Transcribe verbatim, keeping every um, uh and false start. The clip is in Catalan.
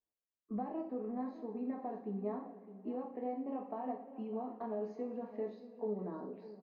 Va retornar sovint a Perpinyà i va prendre part activa en els seus afers comunals.